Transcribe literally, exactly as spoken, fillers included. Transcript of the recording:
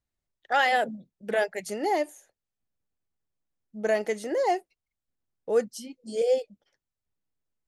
Ah, é a Branca de Neve. Branca de Neve. Odiei.